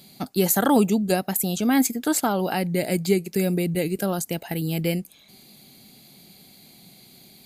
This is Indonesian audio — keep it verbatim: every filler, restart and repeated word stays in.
ya seru juga pastinya. Cuma N C T tuh selalu ada aja gitu yang beda gitu loh setiap harinya. Dan